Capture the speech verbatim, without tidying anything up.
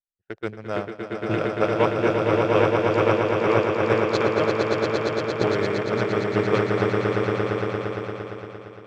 الفكرة إن أنا